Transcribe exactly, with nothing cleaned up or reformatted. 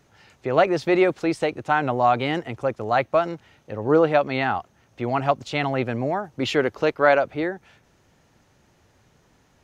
If you like this video, please take the time to log in and click the like button. It'll really help me out. If you want to help the channel even more, be sure to click right up here.